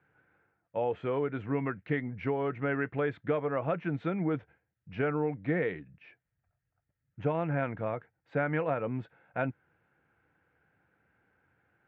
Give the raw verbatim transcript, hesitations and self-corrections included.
Also, it is rumored King George may replace Governor Hutchinson with General Gage. John Hancock, Samuel Adams, and